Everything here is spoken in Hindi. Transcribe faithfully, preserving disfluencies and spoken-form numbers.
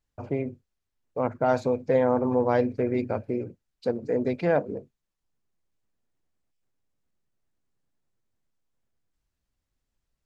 काफी पॉडकास्ट होते हैं और मोबाइल पे भी काफी चलते हैं, देखे आपने?